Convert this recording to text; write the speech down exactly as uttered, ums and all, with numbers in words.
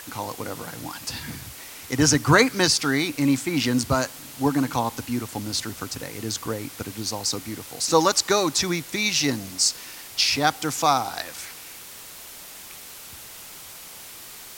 call it whatever I want. It is a great mystery in Ephesians, but we're going to call it the beautiful mystery for today. It is great, but it is also beautiful. So let's go to Ephesians chapter five.